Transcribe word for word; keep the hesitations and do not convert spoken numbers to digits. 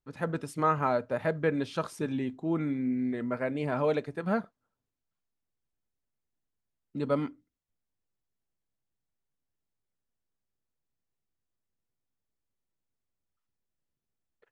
بتحب تسمعها، تحب ان الشخص اللي يكون مغنيها هو اللي كاتبها؟ يبقى م-